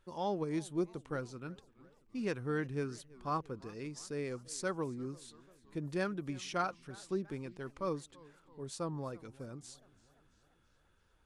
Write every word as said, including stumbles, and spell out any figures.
always with the president. He had heard his Papa Day say of several youths condemned to be shot for sleeping at their post or some like offense.